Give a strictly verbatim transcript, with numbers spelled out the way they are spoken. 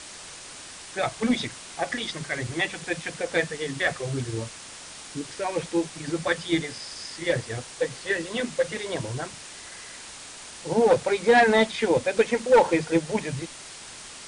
Так, плюсик. Отлично, коллеги. У меня что-то что какая-то здесь бяка вылезла. Написала, что из-за потери связи. А, кстати, связи не было, потери не было, да? Вот, про идеальный отчет. Это очень плохо, если будет